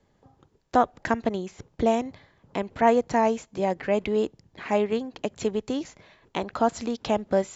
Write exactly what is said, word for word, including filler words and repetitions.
Top companies plan and prioritise their graduate hiring activities and costly campus